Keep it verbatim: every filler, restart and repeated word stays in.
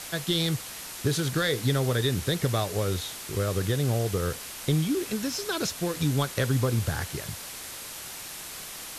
that game. This is great. You know, what I didn't think about was, well, they're getting older. And you, and this is not a sport you want everybody back in.